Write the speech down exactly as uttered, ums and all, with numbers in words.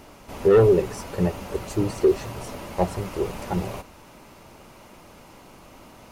Rail links connect the two stations, passing through a tunnel.